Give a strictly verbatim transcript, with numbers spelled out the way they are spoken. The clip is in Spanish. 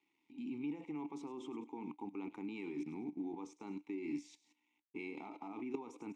Y mira que no ha pasado solo con, con Blancanieves, ¿no? Hubo bastantes, eh, ha, ha habido bastantes